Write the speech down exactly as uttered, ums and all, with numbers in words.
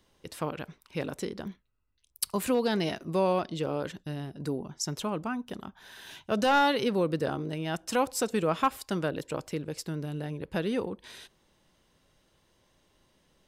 före hela tiden. Och frågan är, vad gör eh, då centralbankerna? Ja, där är vår bedömning att trots att vi då har haft en väldigt bra tillväxt under en längre period,